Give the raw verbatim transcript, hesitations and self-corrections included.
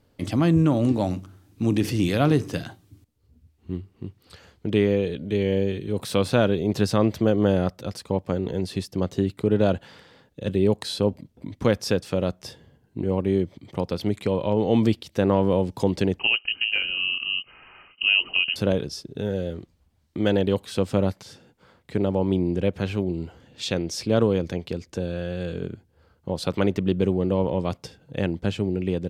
Den kan man ju någon gång modifiera lite. Mm, mm. Det, det är också så här intressant med, med att, att skapa en, en systematik, och det där är det också på ett sätt för att nu har det ju pratats mycket om, om vikten av, av kontinuitet. Så där, eh, men är det också för att kunna vara mindre personkänsliga då helt enkelt. Eh, ja, så att man inte blir beroende av, av att en person leder